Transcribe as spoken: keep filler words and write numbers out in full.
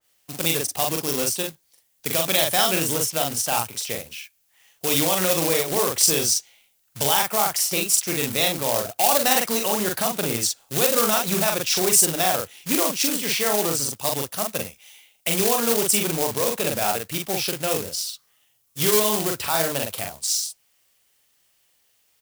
company that's publicly listed. The company I founded is listed on the stock exchange. Well, you want to know the way it works is BlackRock, State Street, and Vanguard automatically own your companies whether or not you have a choice in the matter. You don't choose your shareholders as a public company. And you want to know what's even more broken about it? People should know this. Your own retirement accounts.